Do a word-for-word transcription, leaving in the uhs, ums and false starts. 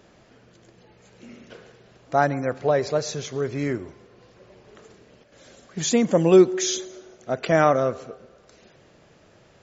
finding their place, let's just review. We've seen from Luke's account of